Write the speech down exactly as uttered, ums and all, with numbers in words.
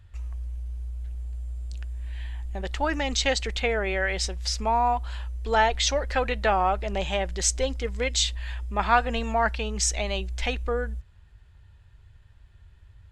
Now the Toy Manchester Terrier is a small black short-coated dog, and they have distinctive rich mahogany markings and a tapered